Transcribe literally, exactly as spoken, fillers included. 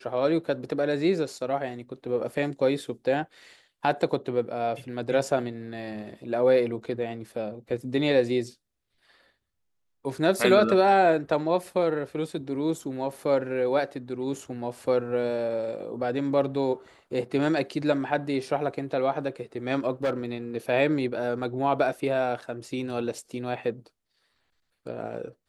بتشرحها لي، وكانت بتبقى لذيذة الصراحة، يعني كنت ببقى فاهم كويس وبتاع. حتى كنت ببقى في المدرسة من آه، الأوائل وكده يعني، فكانت الدنيا لذيذة. وفي نفس حلو الوقت ده. بقى انت موفر فلوس الدروس، وموفر وقت الدروس، وموفر آه، وبعدين برضو اهتمام اكيد لما حد يشرح لك انت لوحدك، اهتمام اكبر من ان فاهم يبقى مجموعة بقى فيها خمسين ولا ستين واحد.